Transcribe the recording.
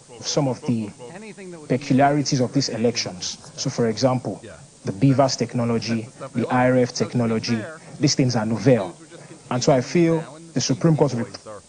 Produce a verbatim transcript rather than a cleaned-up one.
some of the peculiarities of these elections. So, for example, the BVAS technology, the I R F technology, these things are novel. And so I feel the Supreme Court